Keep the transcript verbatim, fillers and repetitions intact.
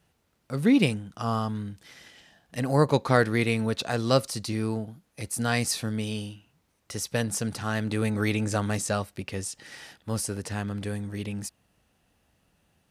A reading, um, an oracle card reading, which I love to do. It's nice for me to spend some time doing readings on myself because most of the time I'm doing readings